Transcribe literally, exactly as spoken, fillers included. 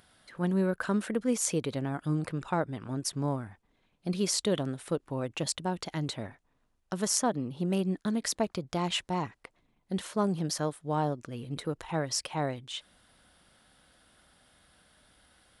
when we were comfortably seated in our own compartment once more, and he stood on the footboard just about to enter, of a sudden he made an unexpected dash back and flung himself wildly into a Paris carriage.